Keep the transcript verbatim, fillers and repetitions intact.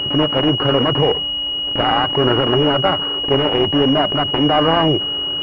اتنے قریب کھڑے مت ہو. کیا آپ کو نظر نہیں آتا کہ میں اے ٹی ایم میں اپنا پن ڈال رہا ہوں؟